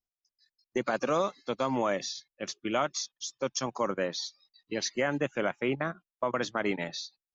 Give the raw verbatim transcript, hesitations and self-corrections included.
De patró, tothom ho és; els pilots, tots són corders; i els qui han de fer la feina, pobres mariners.